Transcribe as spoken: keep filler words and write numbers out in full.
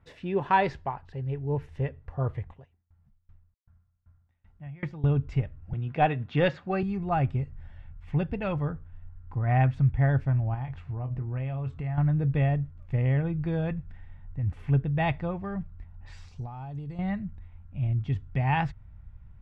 few high spots and it will fit perfectly. Now here's a little tip. When you got it just where you like it, flip it over, grab some paraffin wax, rub the rails down in the bed fairly good, then flip it back over, slide it in, and just bask.